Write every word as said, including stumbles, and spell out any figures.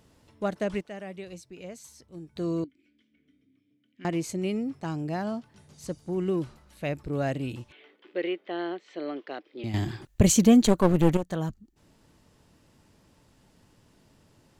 Warta Berita Radio S B S untuk hari Senin tanggal sepuluh Februari. Berita selengkapnya. Presiden Joko Widodo telah